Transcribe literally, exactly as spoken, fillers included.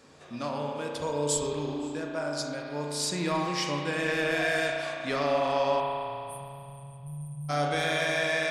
نام تو سرود بزم قدسیان شده یا